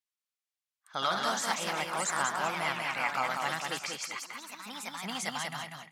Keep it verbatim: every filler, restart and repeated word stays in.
Lontoossa ei ole koskaan kolmea metriä kauempana Flixistä. Niin se vain on.